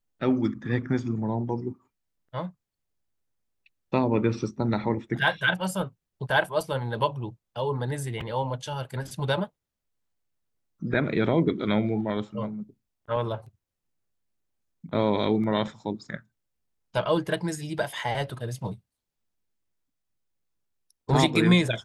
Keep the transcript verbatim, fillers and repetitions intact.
اول تراك نزل لمروان بابلو. اه. صعبه دي، بس استنى احاول انت عارف أنت افتكر. عارف اصلا انت عارف اصلا ان بابلو اول ما نزل، يعني اول ما اتشهر، كان اسمه داما. ده يا راجل انا اول مره اعرف اه. المعلومه دي. اه والله. اه اول مره اعرفها خالص يعني. طب اول تراك نزل ليه بقى في حياته كان اسمه ايه؟ ومش صعبه دي. الجميز.